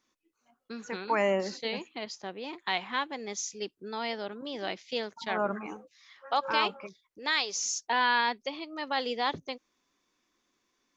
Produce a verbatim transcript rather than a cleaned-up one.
Uh-huh. Se puede decir. Sí, está bien. I haven't slept. No he dormido. I feel tired. No okay. Ah, okay. Nice. Uh, déjenme validar.